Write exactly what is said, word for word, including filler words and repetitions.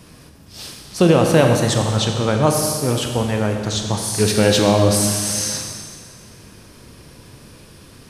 それでは佐山選手のお話を伺います。よろしくお願いいたします。よろしくお願いします。